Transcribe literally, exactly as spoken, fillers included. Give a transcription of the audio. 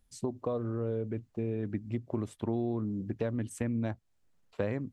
سكر، بت بتجيب كوليسترول، بتعمل سمنة، فاهم؟